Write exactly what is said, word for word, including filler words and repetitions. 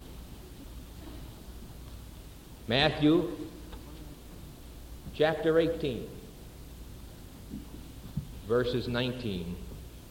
Matthew chapter eighteen, verses nineteen